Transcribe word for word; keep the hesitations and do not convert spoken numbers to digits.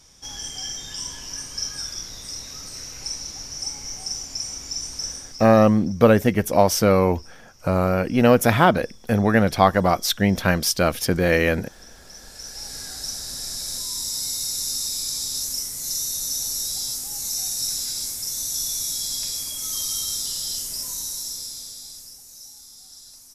Um, but I think it's also, uh, you know, it's a habit. And we're going to talk about screen time stuff today. And